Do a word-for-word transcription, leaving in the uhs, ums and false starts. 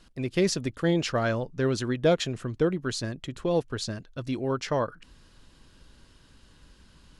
In the case of the Crane trial, there was a reduction from thirty percent to twelve percent of the ore charged.